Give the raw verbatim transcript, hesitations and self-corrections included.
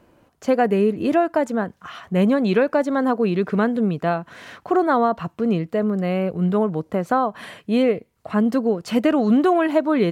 제가 내일 일월까지만, 아, 내년 일월까지만 하고 일을 그만둡니다. 코로나와 바쁜 일 때문에 운동을 못해서 일 관두고 제대로 운동을 해볼